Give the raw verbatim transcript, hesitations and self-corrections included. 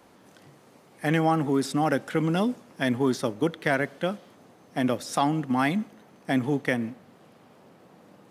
Anyone who is not a criminal and who is of good character and of sound mind and who can